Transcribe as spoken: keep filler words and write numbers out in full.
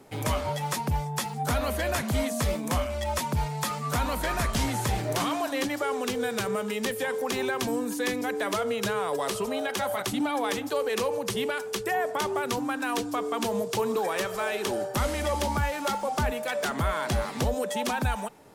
Kanofena kisi mwa Kanofena kisi mwa Moneni ba munina na mami nefya kulila munsenga tabamina Wasumina ka Fatima walinto belo mutima Te papa no mana upapa momukondo wa ya vairo Pamiro mumailo hapo bali katamara Momutima na mwa